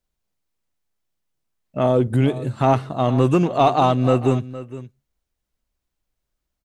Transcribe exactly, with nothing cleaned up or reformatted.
Aa, güne ha anladın mı? A- anladın.